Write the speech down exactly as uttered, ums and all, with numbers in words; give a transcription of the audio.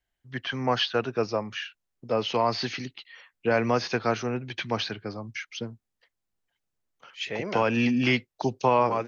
bütün maçlarda kazanmış. Daha sonra Hansi Flick Real Madrid'e karşı oynadı. Bütün maçları kazanmış bu sene. Şey Kupa, mi? Lig, Kupa,